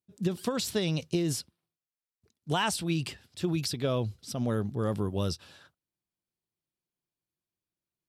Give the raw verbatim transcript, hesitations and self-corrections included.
the first thing is last week, two weeks ago, somewhere, wherever it was,